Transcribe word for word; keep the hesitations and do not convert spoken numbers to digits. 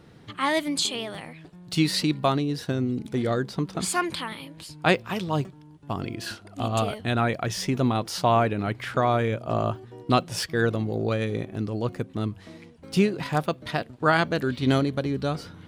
I live in Shaler. Do you see bunnies in the yard sometimes? Sometimes. I, I like bunnies. Me uh, too. And I, I see them outside, and I try uh, not to scare them away and to look at them. Do you have a pet rabbit, or do you know anybody who does?